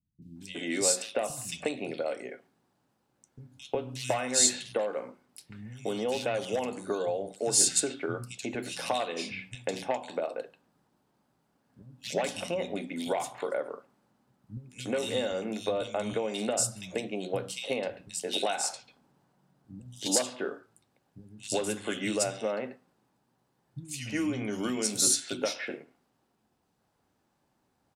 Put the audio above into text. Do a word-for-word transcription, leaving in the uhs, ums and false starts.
You have stopped thinking about you. What's binary stardom? When the old guy wanted the girl or his sister, he took a cottage and talked about it. Why can't we be rock forever? No end, but I'm going nuts thinking what can't is last. Luster. Was it for you last night? Fueling the ruins of seduction.